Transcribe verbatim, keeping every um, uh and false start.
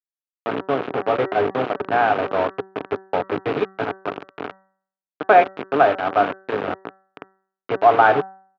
มันก็ผมว่าเลขอายุมันหน้าอะไรรอขอไปเจอนิดนะครับไม่ค่อยแอคทีฟเท่าไหร่นะบางทีเกมออนไลน์